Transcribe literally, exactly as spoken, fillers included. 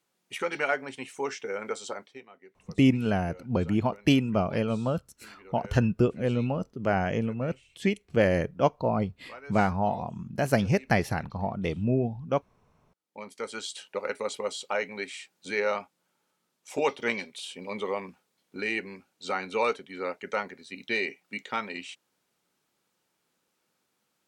Tin là bởi vì họ tin vào Elon Musk, họ thần tượng Elon Musk và Elon Musk tweet về Dogecoin và họ đã dành hết tài sản của họ để mua Dogecoin. Und das ist doch etwas, was eigentlich sehr vordringend in unserem Leben sein sollte, dieser Gedanke, diese Idee. Wie kann ich